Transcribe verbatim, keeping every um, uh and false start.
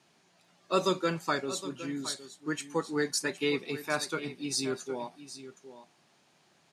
Other gunfighters would use Bridgeport rigs that gave a faster and easier draw.